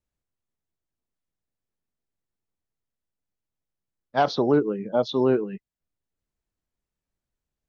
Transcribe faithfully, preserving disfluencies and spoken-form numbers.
Absolutely, absolutely.